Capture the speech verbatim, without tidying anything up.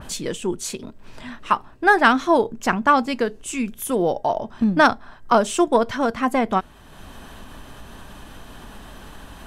起的诉请。好，那然后讲到这个剧作哦，嗯、那呃舒伯特他在短